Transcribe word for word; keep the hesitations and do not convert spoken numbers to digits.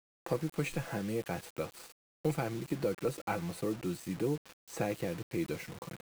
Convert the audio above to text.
پاپی پشت همه قتلاست. اون فهمیده که داگلاس الماسا رو دزدیده و سعی کرده پیداشون کنه.